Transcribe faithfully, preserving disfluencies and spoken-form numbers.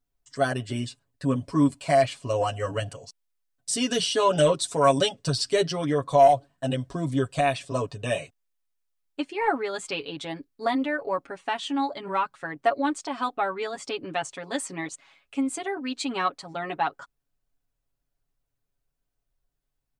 strategies to improve cash flow on your rentals. See the show notes for a link to schedule your call and improve your cash flow today. If you're a real estate agent, lender, or professional in Rockford that wants to help our real estate investor listeners, consider reaching out to learn about